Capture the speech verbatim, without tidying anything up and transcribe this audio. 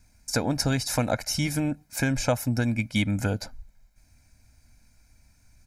dass der Unterricht von aktiven Filmschaffenden gegeben wird.